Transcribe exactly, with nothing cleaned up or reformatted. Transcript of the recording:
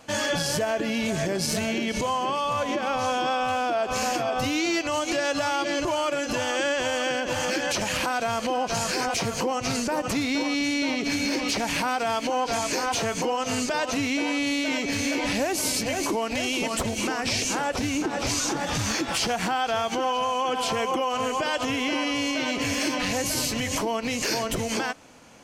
ذریح زیبایت دین و دلم برده که حرم و چه گنبدی که حرم و چه گنبدی حس کنی تو مشهدی که حرم و چه گنبدی حس میکنی تو مشهدی